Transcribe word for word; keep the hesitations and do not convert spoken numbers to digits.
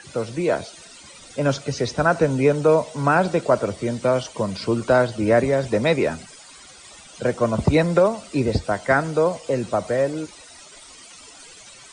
estos días, en los que se están atendiendo más de cuatrocientas consultas diarias de media, reconociendo y destacando el papel